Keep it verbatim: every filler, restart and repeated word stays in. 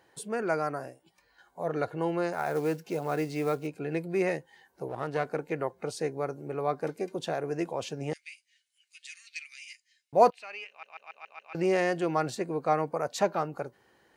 उसमें लगाना है। और लखनऊ में आयुर्वेद की हमारी जीवा की क्लिनिक भी है, तो वहाँ जा करके डॉक्टर से एक बार मिलवा करके कुछ आयुर्वेदिक औषधियाँ भी उनको जरूर दिलवाइए। बहुत सारी औषधियाँ हैं जो मानसिक विकारों पर अच्छा काम करती हैं।